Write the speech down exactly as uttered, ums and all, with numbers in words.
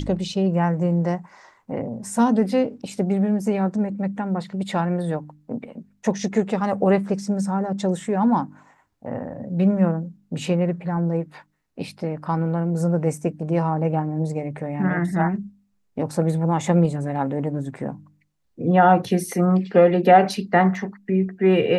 başka bir şey geldiğinde e, sadece işte birbirimize yardım etmekten başka bir çaremiz yok. Çok şükür ki hani o refleksimiz hala çalışıyor ama e, bilmiyorum, bir şeyleri planlayıp işte kanunlarımızın da desteklediği hale gelmemiz gerekiyor yani. Hı Yoksa hı. yoksa biz bunu aşamayacağız herhalde, öyle gözüküyor. Ya kesinlikle öyle, gerçekten çok büyük bir